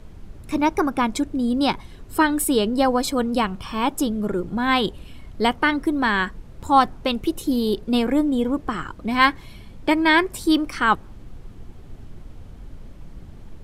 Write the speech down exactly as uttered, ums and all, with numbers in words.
คณะกรรมการชุดนี้เนี่ยฟังเสียงเยาวชนอย่างแท้จริงหรือไม่และตั้งขึ้นมาพอเป็นพิธีในเรื่องนี้หรือเปล่านะคะดังนั้นทีมข่าว